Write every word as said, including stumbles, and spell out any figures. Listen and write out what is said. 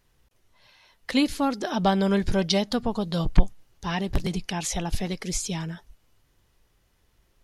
Clifford abbandonò il progetto poco dopo, pare per dedicarsi alla fede cristiana.